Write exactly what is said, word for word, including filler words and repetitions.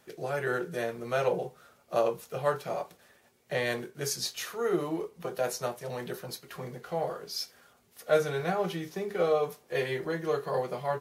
lighter than the metal of the hardtop. And this is true, but that's not the only difference between the cars. As an analogy, think of a regular car with a hardtop